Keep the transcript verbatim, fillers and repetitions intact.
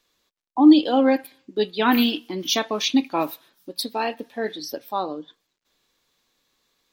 Only Ulrich, Budyonny and Shaposhnikov would survive the purges that followed.